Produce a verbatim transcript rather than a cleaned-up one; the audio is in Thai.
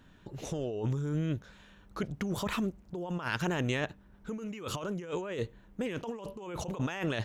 โหมึงคือดูเขาทำตัวหมาขนาดเนี้ยคือมึงดีกว่าเขาตั้งเยอะเว้ยไม่เห็นต้องลดตัวไปคบกับแม่งเลย